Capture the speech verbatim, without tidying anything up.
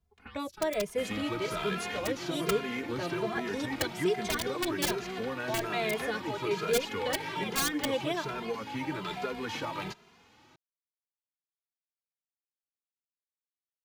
Proper SSD disc install की गई, तब वह एकदम से चालू हो गया और मैं ऐसा होते देखकर हैरान रह गया।